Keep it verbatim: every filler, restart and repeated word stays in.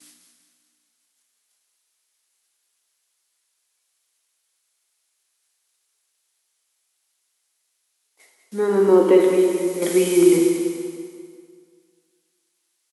No, no, no, terrible, terrible.